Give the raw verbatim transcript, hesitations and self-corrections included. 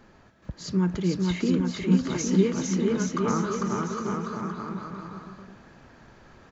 Смотреть, смотреть фильм «Последний река».